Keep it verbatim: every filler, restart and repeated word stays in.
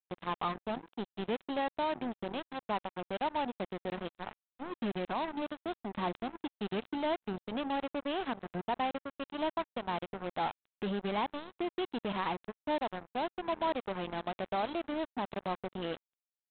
थाहा पाउँछन् कि किरेतले त दिउँसो नै घरबाट बसेर मरिसकेको रहेछ। ऊ भिरेर उनीहरू सोच्न थाल्छन् कि किरेतले दिउँसो नै मरेको भए हाम्रो ढोका बाहिरको केटीलाई कसले मारेको हो त। त्यही बेला नै त्यो केटी त्यहाँ आइपुग्छ र भन्छ कि म मरेको होइन, म त डरले बेहोस मात्र भएको थिएँ।